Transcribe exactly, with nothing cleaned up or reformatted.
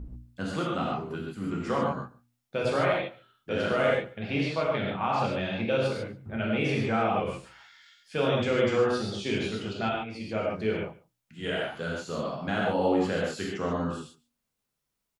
And Slipknot did it through the drummer. That's right. That's yeah. right. And he's fucking awesome, man. He does an amazing job of filling Joey Jordison's shoes, which is not an easy job to do. Yeah, that's uh Madball always had sick drummers.